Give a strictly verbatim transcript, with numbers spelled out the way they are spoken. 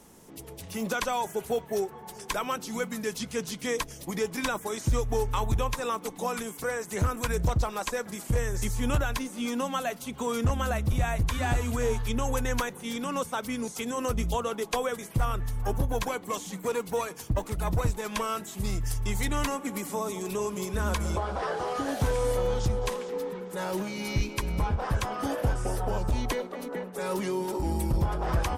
King Jaja for Popo. That man you been the G K G K. We the drill for Isiobo. And we don't tell him to call him friends. The hand where they touch him na self-defense. If you know that this, you know man like Chico, you know man like E I, E I way. You know when they mighty, you know no Sabinu, you know no the order, the power we stand. Opopo boy plus Chico the boy. Okeka boy is the man to me. If you don't know me before, you know me now. Who goes you? Now we. Now we.